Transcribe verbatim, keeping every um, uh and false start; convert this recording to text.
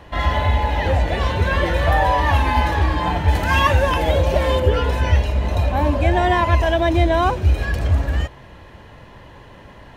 Ang ginawa nakakata naman yun, no?